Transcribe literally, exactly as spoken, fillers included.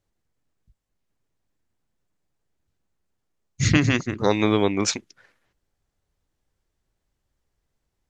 Anladım, anladım.